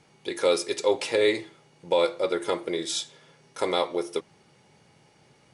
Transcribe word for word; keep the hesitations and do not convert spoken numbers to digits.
because it's okay, but other companies come out with the